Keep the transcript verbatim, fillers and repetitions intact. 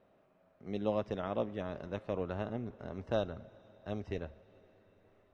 من لغة العرب ذكروا لها أمثالا أمثلة